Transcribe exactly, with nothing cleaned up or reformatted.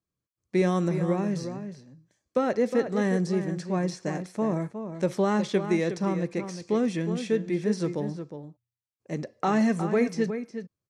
beyond the horizon. But if it lands even twice that far, the flash of the atomic explosion should be visible. And I have waited